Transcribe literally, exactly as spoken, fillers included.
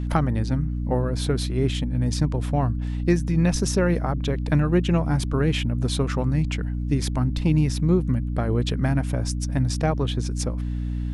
Communism, or association in a simple form, is the necessary object and original aspiration of the social nature, the spontaneous movement by which it manifests and establishes itself.